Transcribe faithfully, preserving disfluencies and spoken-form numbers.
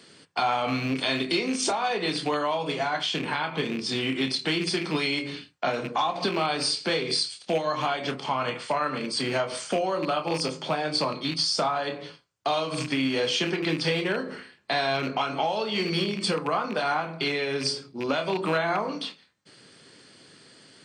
Um, and inside is where all the action happens. It's basically an optimized space for hydroponic farming. So you have four levels of plants on each side of the uh, shipping container. And on all you need to run that is level ground